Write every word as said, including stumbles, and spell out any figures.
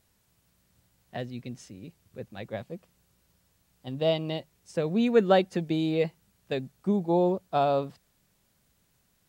as you can see with my graphic. And then, so we would like to be the Google of